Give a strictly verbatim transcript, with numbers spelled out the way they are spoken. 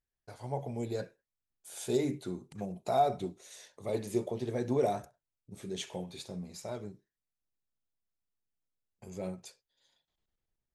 A forma como ele é feito, montado, vai dizer o quanto ele vai durar, no fim das contas também, sabe? Exato.